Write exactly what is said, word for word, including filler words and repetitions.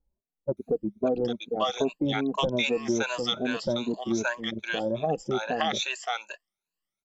Tabii tabii. Barın, tabii, yani barın, kokteylini yani sen hazırlıyorsun, sen hazırlıyorsun, onu sen götürüyorsun, onu sen götürüyorsun. Her şey, her şey sende.